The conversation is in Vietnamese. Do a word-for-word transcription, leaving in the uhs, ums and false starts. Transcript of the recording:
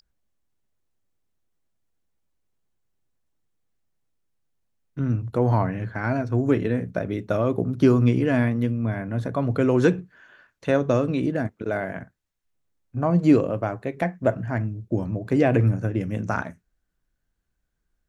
Ừ, câu hỏi này khá là thú vị đấy, tại vì tớ cũng chưa nghĩ ra nhưng mà nó sẽ có một cái logic. Theo tớ nghĩ rằng là nó dựa vào cái cách vận hành của một cái gia đình ở thời điểm hiện tại.